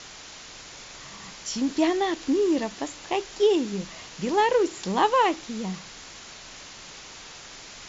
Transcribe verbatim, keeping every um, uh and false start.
Чемпионат мира по хоккею Беларусь-Словакия.